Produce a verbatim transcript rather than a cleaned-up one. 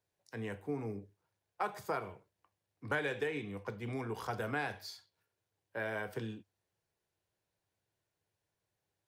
أن يكونوا أكثر بلدين يقدمون له خدمات في